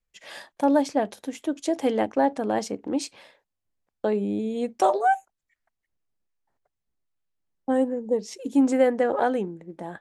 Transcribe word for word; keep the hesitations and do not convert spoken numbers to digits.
Talaşlar tutuştukça tellaklar talaş etmiş. Ay talaş. Aynen dur. İkinciden de alayım bir daha.